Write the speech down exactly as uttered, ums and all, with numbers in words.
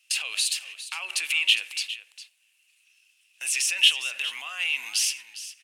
host out of Egypt. And it's essential that their minds